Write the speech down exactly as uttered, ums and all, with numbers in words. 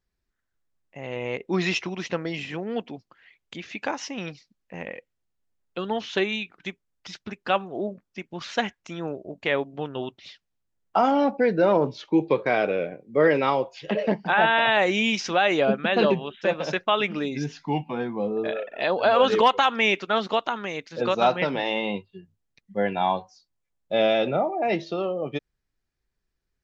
é, os estudos também junto, que fica assim. é, eu não sei te, te explicar o tipo certinho o que é o burnout. Ah, perdão, desculpa, cara. Burnout. Ah, isso, aí, ó, é melhor. Você, você fala inglês. Desculpa aí, mano. É, é o Demorei. esgotamento, né? O esgotamento, o esgotamento. Exatamente. Burnout. É, não, é isso.